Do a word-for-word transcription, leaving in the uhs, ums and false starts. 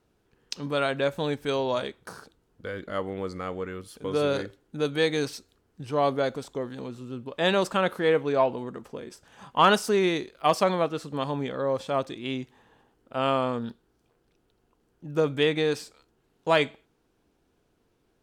But I definitely feel like that album was not what it was supposed the, to be. The biggest drawback with Scorpion was, and it was kind of creatively all over the place. Honestly, I was talking about this with my homie Earl. Shout out to E. Um, the biggest, like,